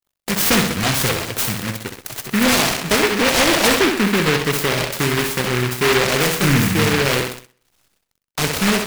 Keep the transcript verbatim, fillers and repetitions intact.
It's simple, not so it's simple. Yeah, but I, I, I've been thinking about this a lot too recently too. I guess I just feel like I can't